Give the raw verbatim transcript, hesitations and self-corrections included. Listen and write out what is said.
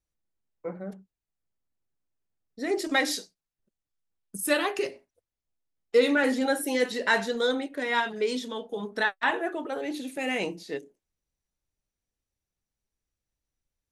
Uhum. Gente, mas será que eu imagino assim, a, di- a dinâmica é a mesma ao contrário ou é completamente diferente?